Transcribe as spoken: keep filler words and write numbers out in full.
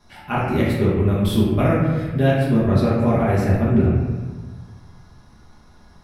R T X dua puluh enam Super dan sebuah prosesor Core i tujuh delapan.